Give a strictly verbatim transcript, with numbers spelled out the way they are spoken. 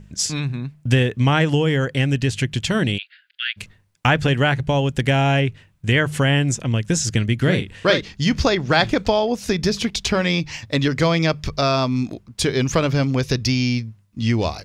mm-hmm. the my lawyer and the district attorney, like I played racquetball with the guy. They're friends. I'm like, this is going to be great. Right. You play racquetball with the district attorney, and you're going up um, to in front of him with a D U I.